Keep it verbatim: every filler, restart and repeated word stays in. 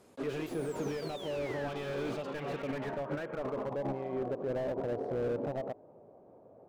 Jeżeli się zdecydujemy na powołanie zastępcy, to będzie to najprawdopodobniej dopiero okres po wakacjach.